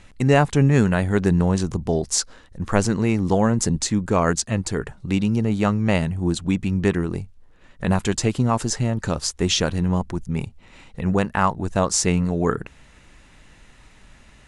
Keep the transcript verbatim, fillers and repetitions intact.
In the afternoon, I heard the noise of the bolts, and presently Lawrence and two guards entered, leading in a young man who was weeping bitterly. And after taking off his handcuffs, they shut him up with me, and went out without saying a word.